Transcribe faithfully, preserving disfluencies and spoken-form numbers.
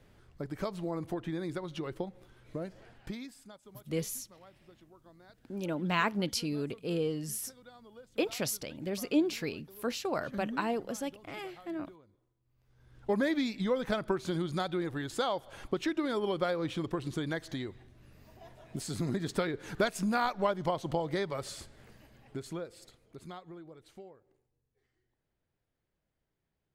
Like the Cubs won in fourteen innings. That was joyful, right? Peace, not so much. This, you know, magnitude is interesting. There's intrigue for sure. But I was like, eh, I don't. Or maybe you're the kind of person who's not doing it for yourself, but you're doing a little evaluation of the person sitting next to you. This is, let me just tell you, that's not why the Apostle Paul gave us this list. That's not really what it's for.